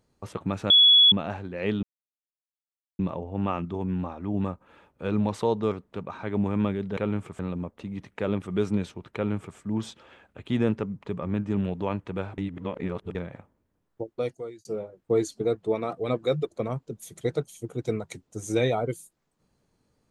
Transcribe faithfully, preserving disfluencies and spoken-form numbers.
واثق مثلا هم أهل علم أو هم عندهم معلومة. المصادر تبقى حاجة مهمة جدا. تتكلم في لما بتيجي تتكلم في بيزنس وتتكلم في فلوس، أكيد أنت بتبقى مدي الموضوع انتباه إلى يعني. والله كويس، كويس بجد. وانا وانا بجد اقتنعت بفكرتك، في فكره انك انت ازاي عارف